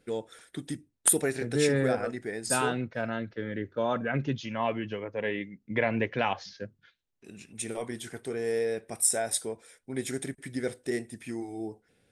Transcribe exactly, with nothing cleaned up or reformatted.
tutti sopra i È trentacinque anni, vero, penso. Duncan anche mi ricordi, anche Ginobili, giocatore di grande classe. G- Ginobili, giocatore pazzesco, uno dei giocatori più divertenti, più,